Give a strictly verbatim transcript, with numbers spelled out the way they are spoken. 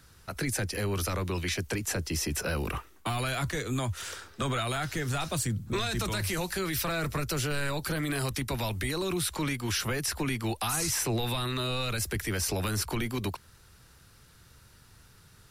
a tridsať eur zarobil vyše tridsať tisíc eur. Ale aké, no, dobré, ale aké zápasy? No je to typo... taký hokejový frajer, pretože okrem iného typoval Bieloruskú ligu, Švédsku ligu, aj Slovan, respektíve Slovenskú ligu.